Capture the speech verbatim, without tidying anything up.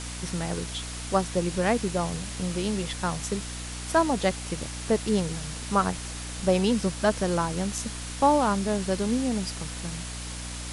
This marriage was deliberated on in the English Council. Some objected that England might, by means of that alliance, fall under the dominion of Scotland.